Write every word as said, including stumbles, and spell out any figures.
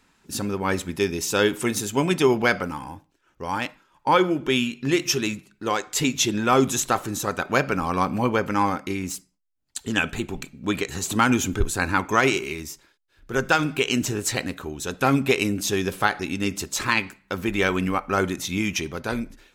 some of the ways we do this. So, for instance, when we do a webinar, right, I will be literally like teaching loads of stuff inside that webinar. Like my webinar is, you know, people, we get testimonials from people saying how great it is, but I don't get into the technicals. I don't get into the fact that you need to tag a video when you upload it to YouTube. I don't